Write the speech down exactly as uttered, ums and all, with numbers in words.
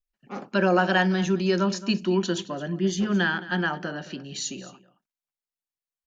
però la gran majoria dels títols es poden visionar en alta definició.